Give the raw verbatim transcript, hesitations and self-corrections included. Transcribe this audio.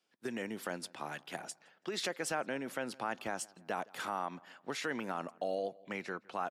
the No New Friends Podcast. Please check us out, no new friends podcast dot com. We're streaming on all major platforms.